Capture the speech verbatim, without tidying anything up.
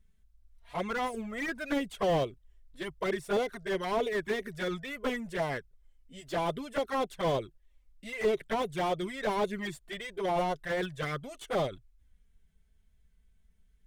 हमरा उम्मेद नहि छल जे परिसरक देवाल एतेक जल्दी बनि जायत। ई जादू जकाँ छल! ई एकटा जादुई राजमिस्त्री द्वारा कयल जादू छल।